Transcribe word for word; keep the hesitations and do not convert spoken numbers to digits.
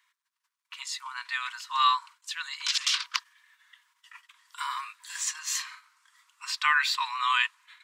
in case you want to do it as well. It's really easy. Um, this is a starter solenoid.